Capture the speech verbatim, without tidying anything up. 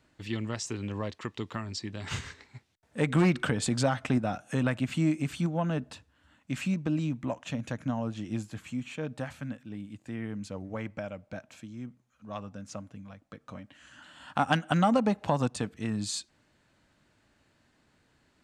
if you invested in the right cryptocurrency there. Agreed, Chris. Exactly that. Like if you if you wanted, if you believe blockchain technology is the future, definitely Ethereum's a way better bet for you rather than something like Bitcoin. Uh, and another big positive is